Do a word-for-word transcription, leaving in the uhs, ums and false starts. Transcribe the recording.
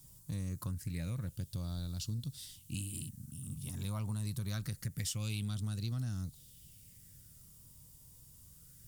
eh, conciliador respecto al asunto. Y, y ya leo alguna editorial que es que P S O E y Más Madrid van a